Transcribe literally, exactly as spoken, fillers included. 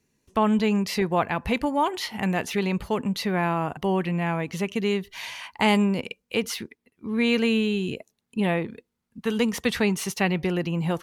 responding to what our people want, and that's really important to our board and our executive. And it's really, you know, the links between sustainability and health